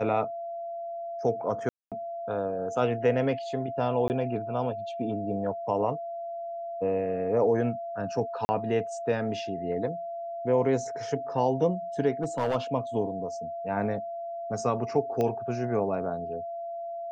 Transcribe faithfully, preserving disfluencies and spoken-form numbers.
mesela çok atıyorum e, sadece denemek için bir tane oyuna girdin ama hiçbir ilgin yok falan. E, ve oyun yani çok kabiliyet isteyen bir şey diyelim. Ve oraya sıkışıp kaldın, sürekli savaşmak zorundasın. Yani mesela bu çok korkutucu bir olay bence.